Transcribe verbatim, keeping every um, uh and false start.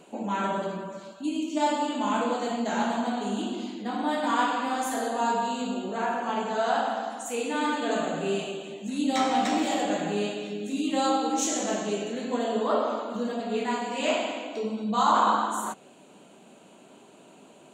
ಮಾಡಬಹುದು. ಈ ರೀತಿಯಾಗಿ ಮಾಡುವುದರಿಂದ ನಮ್ಮಲ್ಲಿ ನಮ್ಮ ನಾಡಿನ ಸಲುವಾಗಿ ಹೋರಾಟ ಮಾಡಿದ ಸೇನಾನಿಗಳ ಬಗ್ಗೆ, ವೀರ ಮಹಿಳೆಯರ ಬಗ್ಗೆ, ವೀರ ಪುರುಷರ ಬಗ್ಗೆ ತಿಳಿದುಕೊಳ್ಳಲು ಇದು ನಮಗೆ ಏನಾಗಿದೆ, ತುಂಬಾ